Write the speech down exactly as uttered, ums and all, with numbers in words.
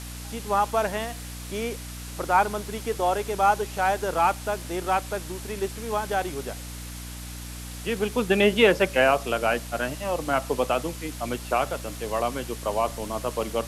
चीज वहां पर है कि प्रधानमंत्री के दौरे के बाद शायद रात तक, देर रात तक दूसरी लिस्ट भी वहां जारी हो जाए। जी बिल्कुल दिनेश जी, ऐसे कयास लगाए जा रहे हैं और मैं आपको बता दूं कि अमित शाह का दंतेवाड़ा में जो प्रवास होना था परिवर्तन